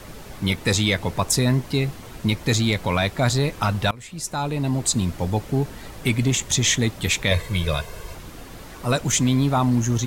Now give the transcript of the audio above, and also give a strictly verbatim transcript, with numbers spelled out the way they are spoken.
Někteří jako pacienti, někteří jako lékaři a další stáli nemocným po boku, i když přišly těžké chvíle. Ale už nyní vám můžu říct,